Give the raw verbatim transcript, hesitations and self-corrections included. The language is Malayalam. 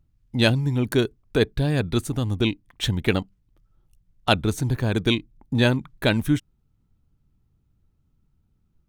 ഞാൻ നിങ്ങൾക്ക് തെറ്റായ അഡ്രസ്സ് തന്നതിൽ ക്ഷമിക്കണം. അഡ്രസ്സിന്റെ കാര്യത്തിൽ ഞാൻ കൺഫ്യൂഷൻ